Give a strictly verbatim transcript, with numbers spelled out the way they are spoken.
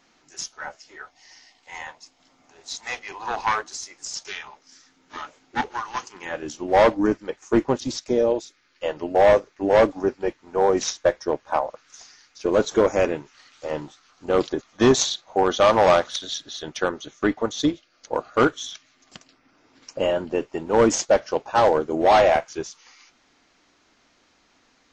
this graph here. And it's maybe a little hard to see the scale. But what we're looking at is logarithmic frequency scales and log logarithmic noise spectral power. So let's go ahead and, and note that this horizontal axis is in terms of frequency, or hertz, and that the noise spectral power, the y-axis,